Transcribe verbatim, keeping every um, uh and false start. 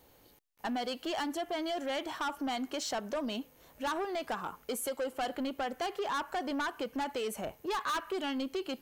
अमेरिकी entrepreneur red Hoffmann के शब्दों में राहुल ने कहा, इससे कोई फर्क नहीं पड़ता कि आपका दिमाग कितना तेज है या आपकी रणनीति कितनी